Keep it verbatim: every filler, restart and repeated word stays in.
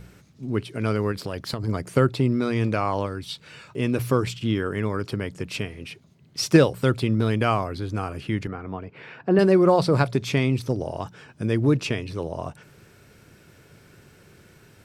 which in other words, like something like thirteen million dollars in the first year in order to make the change. Still, thirteen million dollars is not a huge amount of money. And then they would also have to change the law, and they would change the law.